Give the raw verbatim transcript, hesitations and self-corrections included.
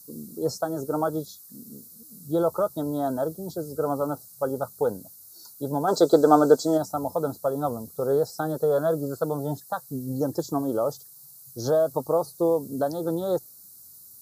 jest w stanie zgromadzić wielokrotnie mniej energii niż jest zgromadzone w paliwach płynnych. I w momencie, kiedy mamy do czynienia z samochodem spalinowym, który jest w stanie tej energii ze sobą wziąć tak gigantyczną ilość, że po prostu dla niego nie jest